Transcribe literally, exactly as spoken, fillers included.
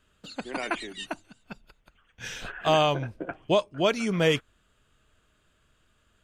You're not shooting. um, what what do you make